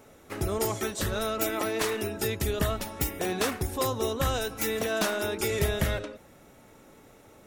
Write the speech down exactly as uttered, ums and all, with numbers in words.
نروح لشارع الذكرى اللي بفضله تلاقينا.